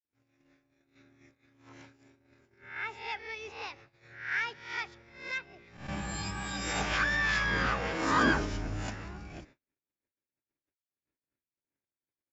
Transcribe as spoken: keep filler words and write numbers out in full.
I have used them. I touch nothing.